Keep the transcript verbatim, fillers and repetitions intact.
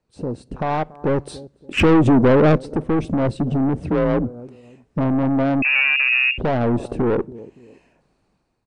It says top, that shows you that that's the first message in the thread, and then that applies to it.